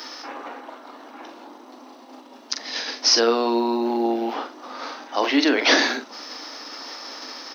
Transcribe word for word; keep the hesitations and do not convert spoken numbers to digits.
So, how are you doing?